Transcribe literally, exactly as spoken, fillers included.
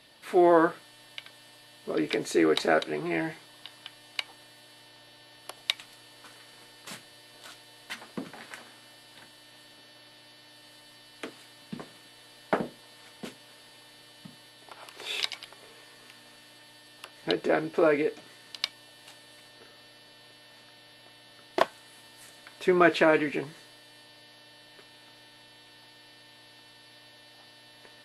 for, well, you can see what's happening here. I had to unplug it. Too much hydrogen.